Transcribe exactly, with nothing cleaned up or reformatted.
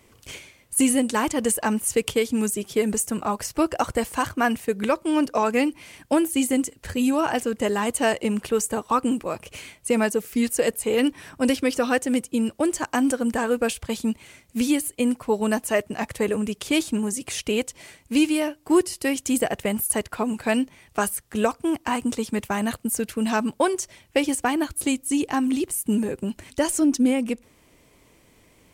Sie sind Leiter des Amts für Kirchenmusik hier im Bistum Augsburg, auch der Fachmann für Glocken und Orgeln und Sie sind Prior, also der Leiter im Kloster Roggenburg. Sie haben also viel zu erzählen und ich möchte heute mit Ihnen unter anderem darüber sprechen, wie es in Corona-Zeiten aktuell um die Kirchenmusik steht, wie wir gut durch diese Adventszeit kommen können, was Glocken eigentlich mit Weihnachten zu tun haben und welches Weihnachtslied Sie am liebsten mögen. Das und mehr gibt